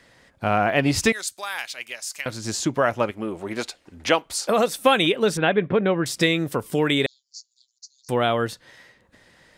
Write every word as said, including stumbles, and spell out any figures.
Uh, and the Stinger Splash, I guess, counts as his super athletic move, where he just jumps. Well, it's funny. Listen, I've been putting over Sting for forty-eight hours, four hours.